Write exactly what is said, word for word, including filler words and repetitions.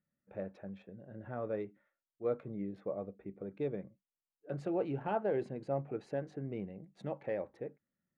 pay attention and how they work and use what other people are giving. And so what you have there is an example of sense and meaning. It's not chaotic.